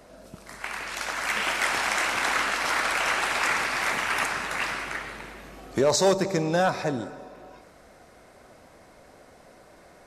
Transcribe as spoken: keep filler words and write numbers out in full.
يا صوتك الناحل